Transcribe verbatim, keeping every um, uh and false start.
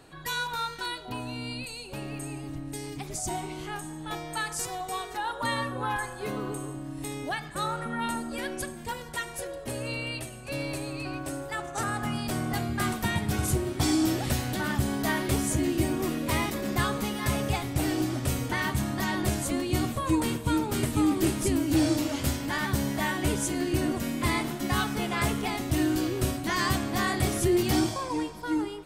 Now on my knees and say half my back, so wonder where were you when on the road you took come back to me. Now following the my darling to you, my darling to you, and nothing I can do. My darling to you, following, following, following to you, my darling to you, and nothing I can do. My darling to you, following, following.